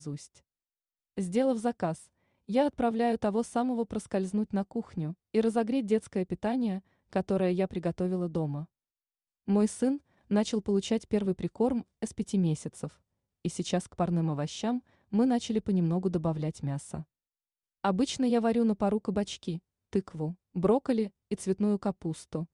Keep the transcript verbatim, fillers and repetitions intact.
наизусть. Сделав заказ, я отправляю того самого проскользнуть на кухню и разогреть детское питание, которое я приготовила дома. Мой сын начал получать первый прикорм с пяти месяцев, и сейчас к парным овощам мы начали понемногу добавлять мясо. Обычно я варю на пару кабачки, тыкву, брокколи и цветную капусту,